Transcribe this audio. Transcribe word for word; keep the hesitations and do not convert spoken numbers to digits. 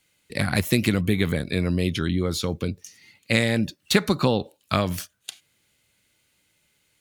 I think in a big event, in a major U S Open. And typical of